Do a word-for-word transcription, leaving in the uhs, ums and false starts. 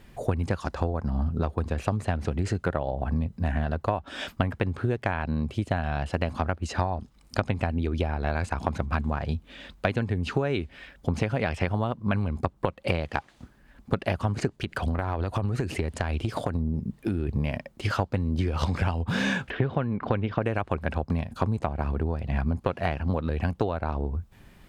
ควรที่จะขอโทษเนาะเราควรจะซ่อมแซมส่วนที่สึกหรอนะฮะแล้วก็มันก็เป็นเพื่อการที่จะแสดงความรับผิดชอบก็เป็นการเยียวยาและรักษาความสัมพันธ์ไว้ไปจนถึงช่วยผมใช้เขาอยากใช้คำว่ามันเหมือนปลดแอกอะปลดแอกความรู้สึกผิดของเราและความรู้สึกเสียใจที่คนอื่นเนี่ยที่เขาเป็นเหยื่อของเราหรือคนคนที่เขาได้รับผลกระทบเนี่ยเขามีต่อเราด้วยนะครับมันปลดแอกทั้งหมดเลยทั้งตัวเรา